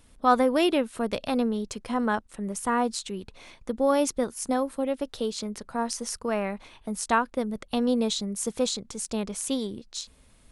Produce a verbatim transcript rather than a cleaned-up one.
While they waited for the enemy to come up from the side street, the boys built snow fortifications across the square and stocked them with ammunition sufficient to stand a siege.